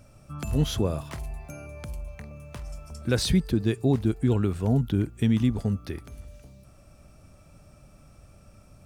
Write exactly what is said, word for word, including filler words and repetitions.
Bonsoir. La suite des Hauts de Hurlevent de Emily Brontë.